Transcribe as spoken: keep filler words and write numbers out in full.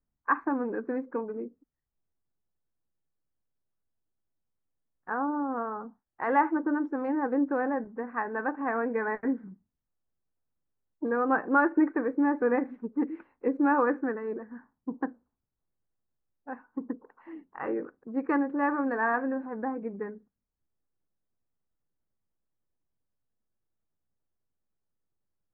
احسن من اتوبيس كومبليت. اه لا، احنا كنا مسمينها بنت ولد ح- نبات حيوان جمال. اللي هو نا- ناقص نكتب اسمها ثلاثي. اسمها واسم العيلة. ايوه، دي كانت لعبة من الالعاب اللي بحبها جدا.